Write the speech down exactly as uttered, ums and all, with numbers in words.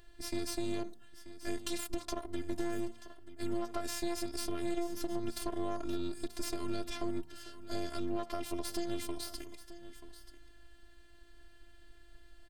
سياسيا كيف نقرأ بالبداية الواقع السياسي الإسرائيلي ثم نتفرع للتساؤلات حول الواقع الفلسطيني الفلسطيني